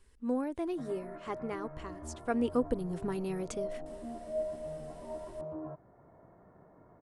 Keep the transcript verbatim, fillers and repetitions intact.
More than a year had now passed from the opening of my narrative.